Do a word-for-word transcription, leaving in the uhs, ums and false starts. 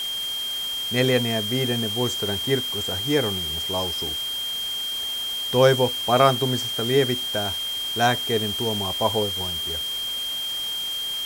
Neljännen ja viidennen vuosisadan kirkkoisa Hieronymus lausuu: toivo parantumisesta lievittää lääkkeiden tuomaa pahoinvointia.